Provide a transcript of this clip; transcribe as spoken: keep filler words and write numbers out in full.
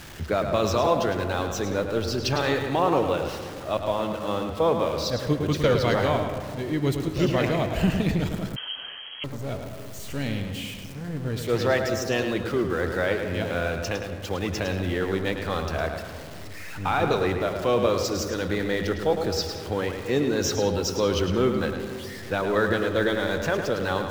We've got Buzz Aldrin announcing that there's a giant monolith up on, on Phobos. Yeah, put, put there by right. God. It was put there yeah. by God. You know? What is that? Strange. Very, very strange. It goes right to Stanley Kubrick, right? In yeah. uh, ten, twenty ten, the year we make contact. Mm-hmm. I believe that Phobos is going to be a major focus point in this whole disclosure movement. That we're gonna, they're gonna attempt to announce